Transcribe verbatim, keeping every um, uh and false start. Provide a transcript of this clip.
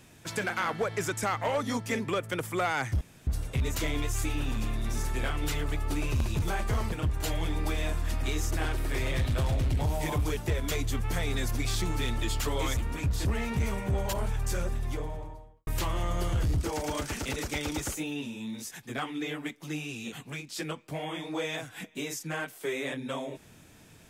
In the eye, what is a tie? All you can, blood finna fly. In this game it seems that I'm lyrically like I'm in a point where it's not fair no more. Hit him with that major pain as we shoot and destroy. It's bringing war to your front door. In this game it seems that I'm lyrically reaching a point where it's not fair no more.